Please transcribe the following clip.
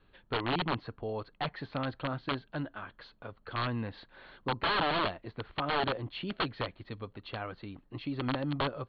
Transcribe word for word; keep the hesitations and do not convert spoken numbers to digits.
bereavement support, exercise classes and acts of kindness. Well, Gabriella is the founder and chief executive of the charity, and she's a member of